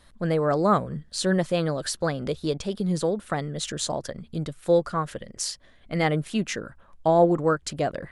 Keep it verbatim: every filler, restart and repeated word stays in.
When they were alone, Sir Nathaniel explained that he had taken his old friend Mister Salton into full confidence, and that in future all would work together.